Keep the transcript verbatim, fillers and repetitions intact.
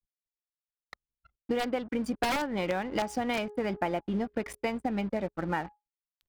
Durante el principado de Nerón, la zona este del Palatino fue extensamente reformada.